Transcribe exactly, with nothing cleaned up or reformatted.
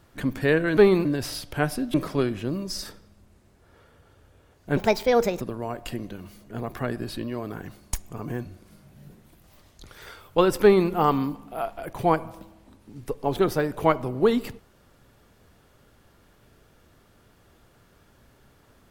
Comparing between this passage conclusions and pledge fealty to the right kingdom. And I pray this in your name. Amen. Well, it's been um, uh, quite, the, I was going to say quite the week.